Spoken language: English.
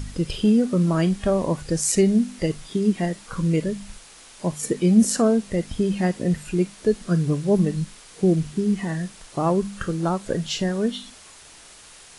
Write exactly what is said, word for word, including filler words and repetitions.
did he remind her of the sin that he had committed, of the insult that he had inflicted on the woman whom he had vowed to love and cherish?